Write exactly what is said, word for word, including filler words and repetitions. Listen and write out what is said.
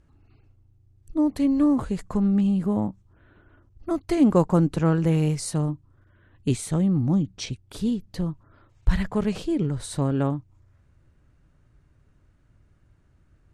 No te enojes conmigo. No tengo control de eso. Y soy muy chiquito para corregirlo solo.